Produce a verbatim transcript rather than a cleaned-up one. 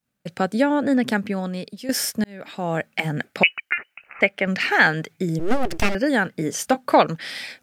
på att jag, Nina Campioni, just nu har en second hand i Modgallerian i Stockholm.